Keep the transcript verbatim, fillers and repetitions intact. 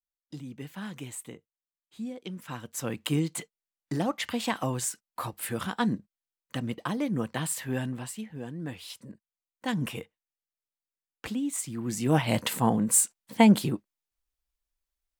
Liebe Fahrgäste, hier im Fahrzeug gilt Lautsprecher aus, Kopfhörer an, damit alle nur das hören, was sie hören möchten. Danke. Please use your headphones. Thank you.